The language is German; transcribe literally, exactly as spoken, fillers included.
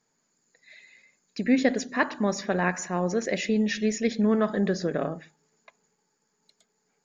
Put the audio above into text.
Die Bücher des Patmos-Verlagshauses erschienen schließlich nur noch in Düsseldorf.